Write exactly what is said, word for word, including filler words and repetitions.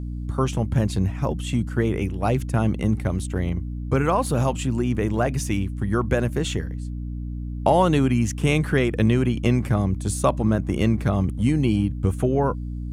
Personal pension helps you create a lifetime income stream, but it also helps you leave a legacy for your beneficiaries. All annuities can create annuity income to supplement the income you need before